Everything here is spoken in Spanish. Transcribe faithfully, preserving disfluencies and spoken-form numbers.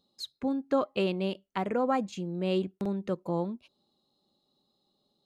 punto n arroba gmail punto com